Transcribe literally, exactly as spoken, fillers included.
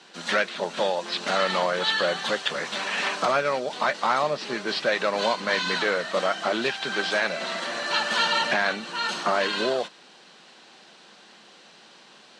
Dreadful thoughts, paranoia spread quickly. And I don't know, I, I honestly to this day don't know what made me do it, but I, I lifted the Zenith and I walked